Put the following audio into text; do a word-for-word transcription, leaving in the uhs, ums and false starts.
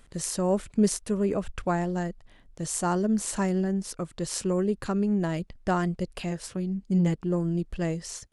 the soft mystery of twilight, the solemn silence of the slowly coming night dawned at Catherine in that lonely place.